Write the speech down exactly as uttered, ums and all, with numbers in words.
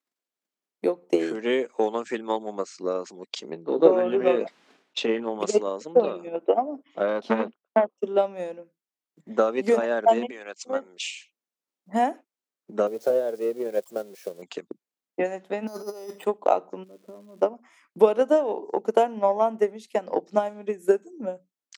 Yok değil. Fury onun filmi olmaması lazım. O kimindi? O da Doğru, ünlü bir doğru. şeyin olması Brad lazım Pitt da. oynuyordu ama Evet kimin evet. hatırlamıyorum. David Ayer diye bir Yönetmenliği yönetmenmiş. He? David Ayer diye bir yönetmenmiş onunki. Yönetmenin adı da çok aklımda kalmadı ama. Bu arada o, o kadar Nolan demişken Oppenheimer'ı izledin mi?